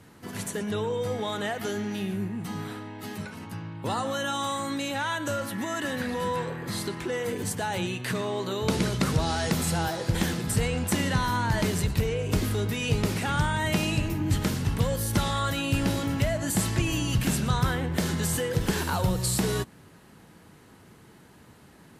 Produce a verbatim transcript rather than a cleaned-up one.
that no one ever knew. I went on behind those wooden walls, the place that he called home. A quiet type with tainted eyes, he paid for being kind. Post on, he would never speak his mind. They said I watched the